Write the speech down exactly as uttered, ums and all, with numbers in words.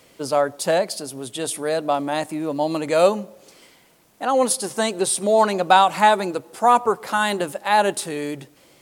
is our text, as was just read by Matthew a moment ago. And I want us to think this morning about having the proper kind of attitude